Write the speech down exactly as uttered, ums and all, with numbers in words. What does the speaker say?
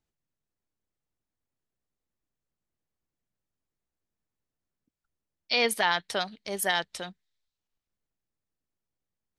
Exato, exato.